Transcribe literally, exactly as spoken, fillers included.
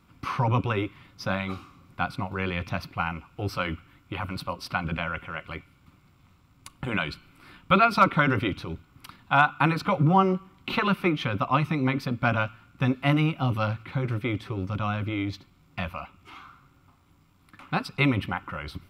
probably saying that's not really a test plan. Also, you haven't spelled standard error correctly. Who knows? But that's our code review tool. Uh, and it's got one killer feature that I think makes it better than any other code review tool that I have used ever. That's image macros.